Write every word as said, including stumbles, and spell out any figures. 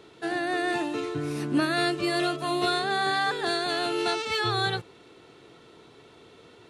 My beautiful one, my beautiful